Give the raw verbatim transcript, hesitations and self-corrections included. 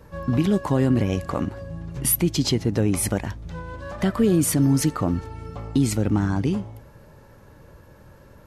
Bilo kojom rekom stići ćete do izvora. Tako je i sa muzikom. Izvor mali,